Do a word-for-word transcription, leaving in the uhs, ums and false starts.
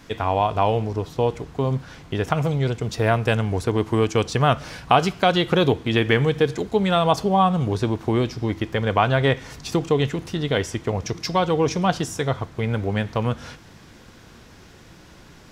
나와 나옴으로써 조금 이제 상승률은 좀 제한되는 모습을 보여주었지만 아직까지 그래도 이제 매물대를 조금이나마 소화하는 모습을 보여주고 있기 때문에 만약에 지속적인 쇼티지가 있을 경우 즉 추가적으로 슈마시스가 갖고 있는 모멘텀은